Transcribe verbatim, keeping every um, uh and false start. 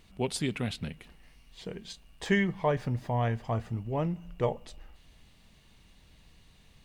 What's the address, Nick? So it's two hyphen five hyphen one dot